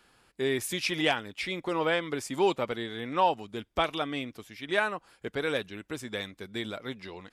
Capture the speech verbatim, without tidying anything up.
eh, siciliane. cinque novembre si vota per il rinnovo del Parlamento siciliano e per eleggere il presidente della regione